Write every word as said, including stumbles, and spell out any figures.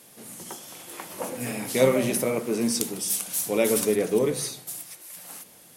Quero registrar a presença dos colegas vereadores.